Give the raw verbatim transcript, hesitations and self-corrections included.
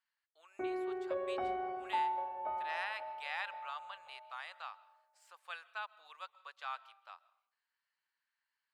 उन्नी सौ छब्बी च उ'नें त्रै गैर ब्राह्मन नेताएं दा सफलतापूर्वक बचाऽ कीता।